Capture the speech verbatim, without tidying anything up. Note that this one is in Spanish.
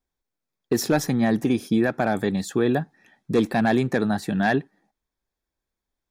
Es la señal dirigida para Venezuela del canal internacional